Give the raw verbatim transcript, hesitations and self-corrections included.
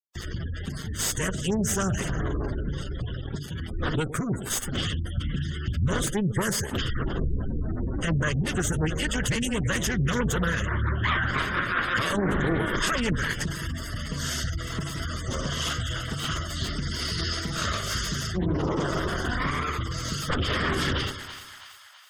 Step inside. The coolest, most impressive, and magnificently entertaining adventure known to man. Outdoor high impact.